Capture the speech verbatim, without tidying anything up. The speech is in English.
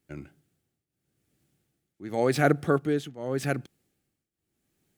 And we've always had a purpose. We've always had a